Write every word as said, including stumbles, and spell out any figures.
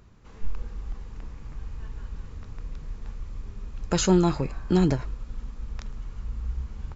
пошел нахуй надо